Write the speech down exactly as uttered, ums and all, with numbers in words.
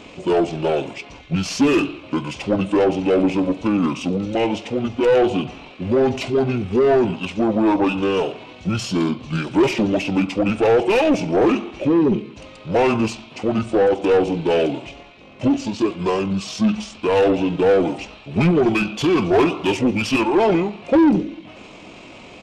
thousand dollars. We said that there's twenty thousand dollars in repairs, so we minus twenty thousand dollars. one twenty-one is where we're at right now. We said the investor wants to make twenty-five thousand dollars, right? Cool. Minus twenty-five thousand dollars. Puts us at ninety-six thousand dollars. We want to make ten, right? That's what we said earlier. Cool.